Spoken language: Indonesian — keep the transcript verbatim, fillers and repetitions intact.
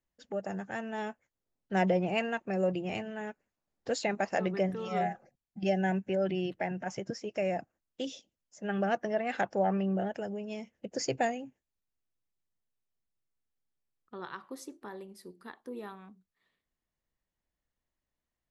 buat anak-anak. Nadanya enak, melodinya enak. Terus yang pas adegan oh, dia dia nampil di pentas itu sih kayak ih senang banget dengarnya, heartwarming banget lagunya. Itu sih paling. Kalau aku sih paling suka tuh yang